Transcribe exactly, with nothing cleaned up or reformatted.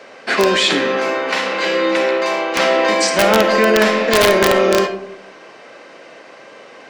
caution, it's not gonna help.